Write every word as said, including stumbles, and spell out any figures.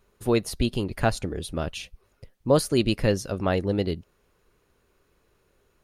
avoid speaking to customers much, mostly because of my limited